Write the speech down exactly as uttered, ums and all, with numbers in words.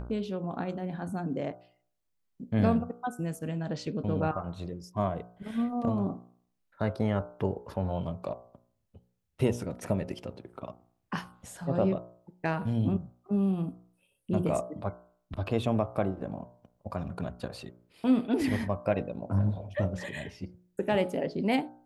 継承も間に挟んで、頑張りますね、うん、それなら仕事が。そんな感じです。はい。最近やっと、そのなんか、ペースがつかめてきたというか。あ、そういうか。うん。うん。いいですね。なんかバ、バケーションばっかりでもお金なくなっちゃうし、うんうん、仕事ばっかりでも楽しくないし。疲れちゃうしね。